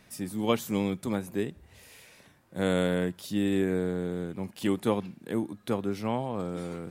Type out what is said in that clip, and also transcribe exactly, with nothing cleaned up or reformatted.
ses ouvrages sous le nom de Thomas Day, euh, qui est euh, donc qui est auteur auteur de genre, euh,